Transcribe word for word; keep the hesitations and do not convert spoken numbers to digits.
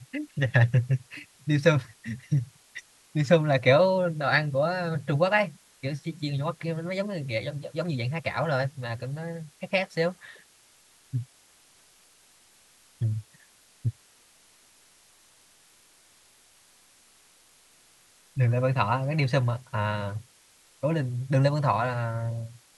Dim sum. Dim sum là kiểu đồ ăn của Trung Quốc ấy, kiểu chi- chiên Trung Quốc kia nó giống như kiểu, giống, giống như dạng há cảo rồi mà cũng nó khác khác xíu. Ừ. Đường Lê Văn Thọ cái dim sum à, à. Ủa đường, đường Lê Văn Thọ là